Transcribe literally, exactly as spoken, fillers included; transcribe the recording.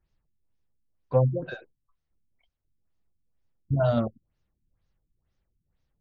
Com certeza. Não.